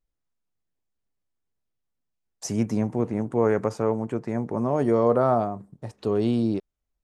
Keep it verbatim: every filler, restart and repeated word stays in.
Sí, tiempo, tiempo, había pasado mucho tiempo. No, yo ahora estoy